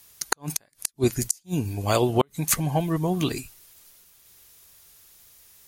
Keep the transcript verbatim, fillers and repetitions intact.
contact with the team while working from home remotely.